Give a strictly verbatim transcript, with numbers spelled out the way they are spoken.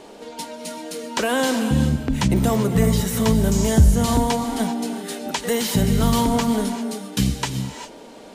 Pra mim, então me deixa só na minha zona, me deixa longe.